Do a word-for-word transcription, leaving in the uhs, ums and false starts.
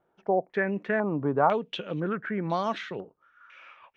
Talk ten ten without a military marshal.